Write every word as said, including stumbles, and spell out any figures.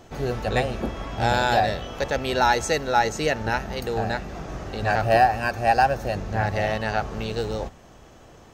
คือจะไม่อ่าก็จะมีลายเส้นลายเสี้ยนนะให้ดูนะนี่นะครับงาแท้งาแท้ร้อยเปอร์เซ็นต์งาแท้นะครับนี่ก็คือ